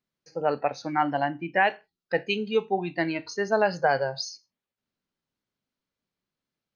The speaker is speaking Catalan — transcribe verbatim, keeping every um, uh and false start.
del personal de l'entitat que tingui o pugui tenir accés a les dades.